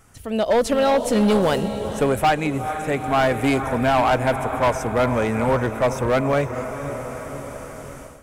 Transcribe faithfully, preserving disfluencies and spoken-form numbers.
From the old terminal to the new one. So if I need to take my vehicle now, I'd have to cross the runway. In order to cross the runway,